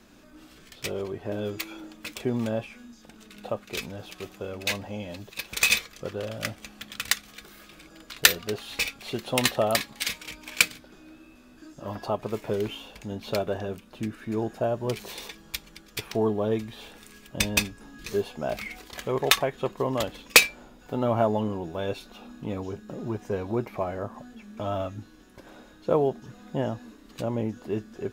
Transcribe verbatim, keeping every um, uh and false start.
So we have two mesh. Tough getting this with uh, one hand, but uh, so this sits on top, on top of the post, and inside I have two fuel tablets, the four legs, and this mesh. So it all packs up real nice. Don't know how long it will last, you know, with with the wood fire. Um, so we'll, yeah, I mean, it, it